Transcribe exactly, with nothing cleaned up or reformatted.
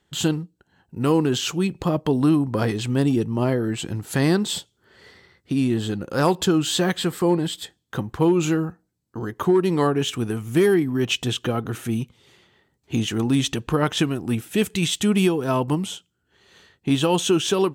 known as Sweet Papa Lou by his many admirers and fans. He is an alto saxophonist, composer, a recording artist with a very rich discography. He's released approximately fifty studio albums. He's also celebrated